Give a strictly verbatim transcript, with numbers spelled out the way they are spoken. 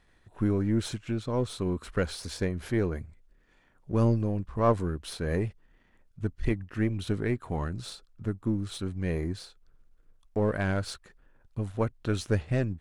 Colloquial usages also express the same feeling. Well-known proverbs say, "The pig dreams of acorns, the goose of maize," or ask, "Of what does the hen